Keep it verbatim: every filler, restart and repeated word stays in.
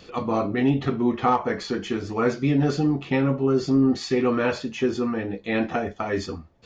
about many taboo topics such as lesbianism, cannibalism, sadomasochism, and anti-theism.